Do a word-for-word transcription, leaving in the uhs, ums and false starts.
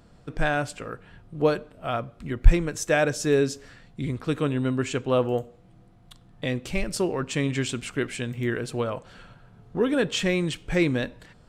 the past or what uh, your payment status is. You can click on your membership level and cancel or change your subscription here as well. We're going to change payment.